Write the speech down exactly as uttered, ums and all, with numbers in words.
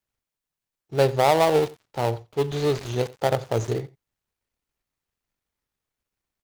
Levá-la ao hospital todos os dias para fazer